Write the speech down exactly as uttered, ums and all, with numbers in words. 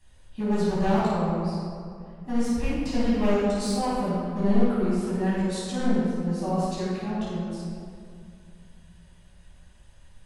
He was without arms, and his paint tinted white to soften and increase the natural sternness of his austere countenance.